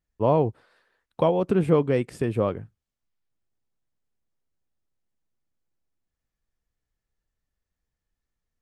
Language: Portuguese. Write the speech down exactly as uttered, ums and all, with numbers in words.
LOL? Qual outro jogo aí que você joga?